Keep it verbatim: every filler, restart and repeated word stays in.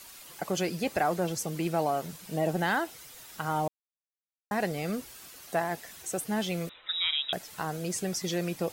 akože je pravda, že som bývala nervná, ale starnem, tak sa snažím a myslím si, že mi to